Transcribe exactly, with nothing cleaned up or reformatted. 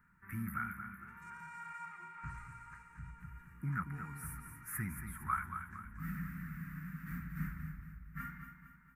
viva, una voz sensual.